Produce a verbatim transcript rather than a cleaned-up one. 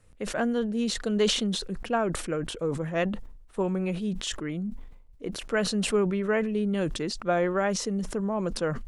If under these conditions a cloud floats overhead, forming a heat screen, its presence will be readily noticed by a rise in the thermometer.